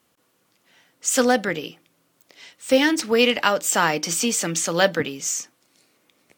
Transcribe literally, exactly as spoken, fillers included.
Celebrity. Fans waited outside to see some celebrities.